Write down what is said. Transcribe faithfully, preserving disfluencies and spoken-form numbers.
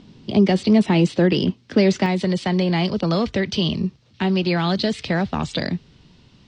and gusting as high as thirty. Clear skies into Sunday night with a low of thirteen. I'm meteorologist Kara Foster.